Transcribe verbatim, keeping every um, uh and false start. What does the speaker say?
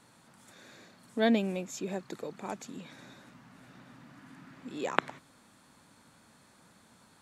Running makes you have to go potty. Yeah.